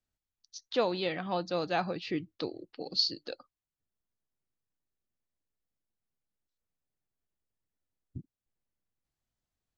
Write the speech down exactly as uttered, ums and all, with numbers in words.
就业，然后之后再回去读博士的。